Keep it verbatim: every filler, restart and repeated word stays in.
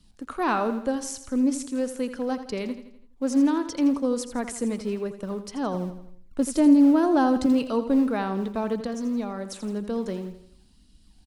The crowd, thus promiscuously collected, was not in close proximity with the hotel, but standing well out in the open ground about a dozen yards from the building.